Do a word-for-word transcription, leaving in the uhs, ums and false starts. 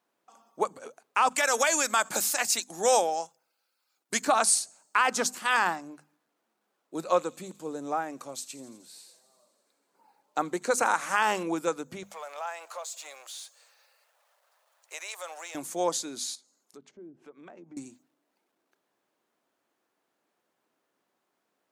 I'll get away with my pathetic roar because I just hang with other people in lion costumes. And because I hang with other people in lion costumes, it even reinforces the truth that maybe